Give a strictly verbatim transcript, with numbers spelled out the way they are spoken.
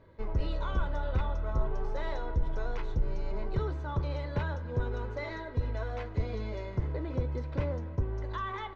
We on a long road to self-destruction. You was so in love, you weren't gonna tell me nothing. Let me get this clear.